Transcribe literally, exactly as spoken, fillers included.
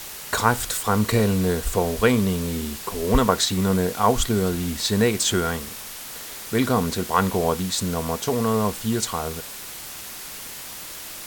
Kræftfremkaldende forurening i coronavaccinerne afsløret i senatshøring. Velkommen til Brandgård Avisen nummer to hundrede og fireogtredive.